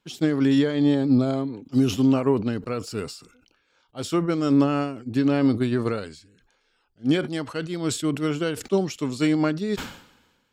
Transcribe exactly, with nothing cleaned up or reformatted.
влияние на международные процессы, особенно на динамику Евразии. Нет необходимости утверждать в том, что взаимодействие